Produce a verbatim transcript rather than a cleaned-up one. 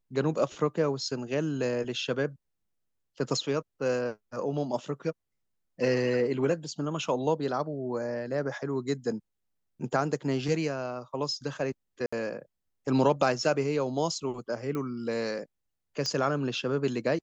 جنوب افريقيا والسنغال آه، للشباب في تصفيات آه، امم افريقيا. آه، الولاد بسم الله ما شاء الله بيلعبوا آه، لعبة حلوة جدا. انت عندك نيجيريا خلاص دخلت المربع الذهبي هي ومصر، وتأهلوا لكأس العالم للشباب اللي جاي.